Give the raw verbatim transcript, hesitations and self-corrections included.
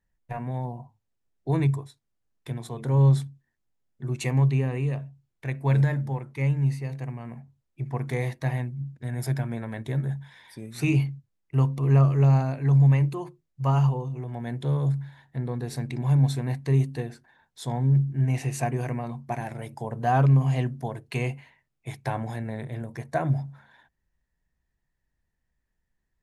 seamos únicos, que nosotros luchemos día a día. Recuerda el Ujú. por qué iniciaste, hermano, y por qué estás en, en ese camino, ¿me entiendes? Sí, Sí, los, la- la- los momentos bajos, los momentos en donde sentimos emociones tristes, son necesarios, hermanos, para recordarnos el por qué estamos en, el- en lo que estamos.